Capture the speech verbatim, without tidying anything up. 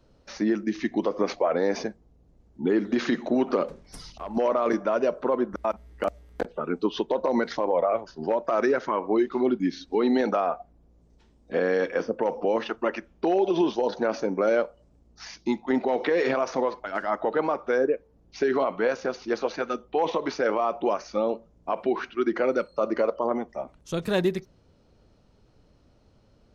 ele dificulta a transparência, ele dificulta a moralidade e a probidade. Então, eu sou totalmente favorável, votarei a favor e, como eu lhe disse, vou emendar é, essa proposta para que todos os votos na Assembleia, em, em qualquer em relação a, a qualquer matéria, sejam abertos e a sociedade possa observar a atuação, a postura de cada deputado, de cada parlamentar. O senhor acredita que